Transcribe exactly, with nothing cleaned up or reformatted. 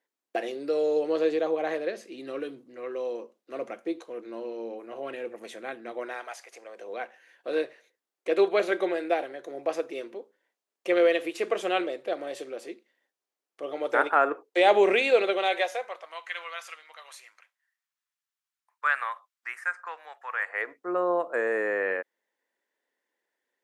aprendo, vamos a decir, a jugar ajedrez y no lo, no lo, no lo practico, no, no juego a nivel profesional, no hago nada más que simplemente jugar. Entonces, ¿qué tú puedes recomendarme como un pasatiempo que me beneficie personalmente, vamos a decirlo así? Porque como te ah, digo, estoy aburrido, no tengo nada que hacer, pero tampoco quiero volver a hacer lo mismo que hago siempre. Bueno, dices como, por ejemplo, eh,